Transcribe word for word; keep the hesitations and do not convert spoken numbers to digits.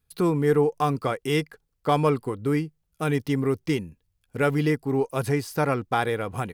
यस्तो मेरो अङ्क एक, कमलको दुई अनि तिम्रो तिन, रविले कुरो अझै सरल पारेर भन्यो।